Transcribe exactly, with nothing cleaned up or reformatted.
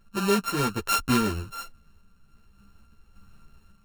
The nature of experience